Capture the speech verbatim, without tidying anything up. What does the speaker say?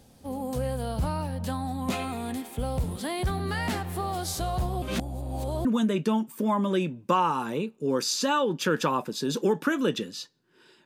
When they don't formally buy or sell church offices or privileges.